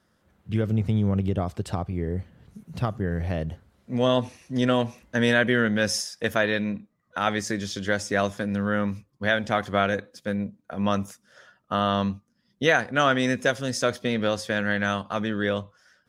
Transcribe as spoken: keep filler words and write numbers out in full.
Do you have anything you want to get off the top of your top of your head? Well, you know, I mean, I'd be remiss if I didn't obviously just address the elephant in the room. We haven't talked about it. It's been a month. Um, yeah, no, I mean, it definitely sucks being a Bills fan right now. I'll be real.